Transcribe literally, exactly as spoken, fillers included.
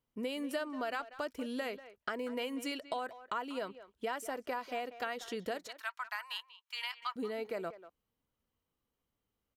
नेंजम मराप्पथिल्लय आनी नेंजिल ऑर आलयम ह्या सारक्या हेर कांय श्रीधर चित्रपटांनी तिणें अभिनय केलो.